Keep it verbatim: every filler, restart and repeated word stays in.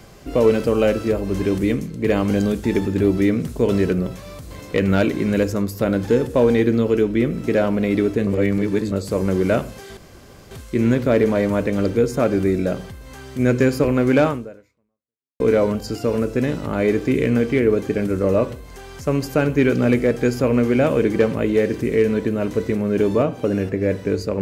പവന് തൊള്ളായിരത്തി അറുപത് രൂപയും ഗ്രാമിന് നൂറ്റി ഇരുപത് രൂപയും കുറഞ്ഞിരുന്നു. എന്നാൽ ഇന്നലെ സംസ്ഥാനത്ത് പവന് ഇരുന്നൂറ് രൂപയും ഗ്രാമിന് ഇരുപത്തി അഞ്ച് രൂപയും വിഭജിച്ച സ്വർണ്ണവില ഇന്ന് കാര്യമായ മാറ്റങ്ങൾക്ക് സാധ്യതയില്ല. ഇന്നത്തെ സ്വർണ്ണവില അന്താരാഷ്ട്ര ഒരു ഔൺസ് സ്വർണത്തിന് ആയിരത്തി എണ്ണൂറ്റി എഴുപത്തിരണ്ട് ഡോളർ. സംസ്ഥാനത്ത് ഇരുപത്തിനാല് ക്യാരറ്റ് സ്വർണ്ണവില ഒരു ഗ്രാം അയ്യായിരത്തി എഴുന്നൂറ്റി നാൽപ്പത്തി മൂന്ന് രൂപ. പതിനെട്ട് ക്യാരറ്റ് സ്വർണ്ണ